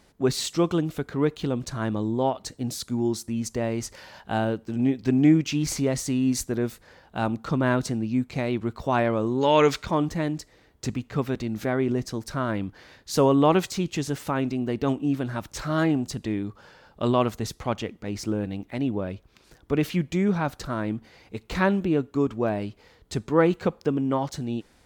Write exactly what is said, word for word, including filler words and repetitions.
We're struggling for curriculum time a lot in schools these days. Uh, the new, the new G C S Es that have um, come out in the U K require a lot of content to be covered in very little time. So a lot of teachers are finding they don't even have time to do a lot of this project-based learning anyway. But if you do have time, it can be a good way to break up the monotony